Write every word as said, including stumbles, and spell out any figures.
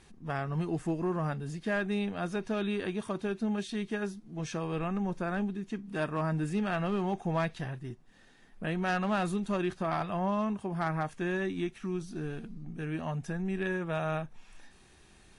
برنامه افق رو راه اندازی کردیم. حضرت عالی اگه خاطرتون باشه یکی از مشاوران محترم بودید که در راه اندازی برنامه به ما کمک کردید و این برنامه از اون تاریخ تا الان خب هر هفته یک روز به روی آنتن میره و